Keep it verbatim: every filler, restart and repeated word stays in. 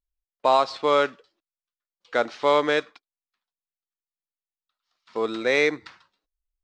password, confirm it, full name,